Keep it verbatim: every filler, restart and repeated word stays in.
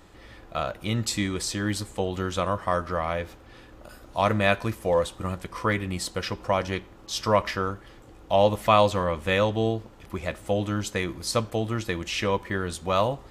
uh, into a series of folders on our hard drive uh, automatically for us. We don't have to create any special project structure. All the files are available. If we had folders, they subfolders, they would show up here as well.